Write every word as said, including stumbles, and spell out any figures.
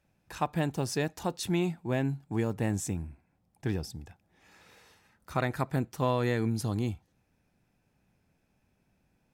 카펜터스의 Touch Me When We're Dancing 들으셨습니다. 카렌 카펜터의 음성이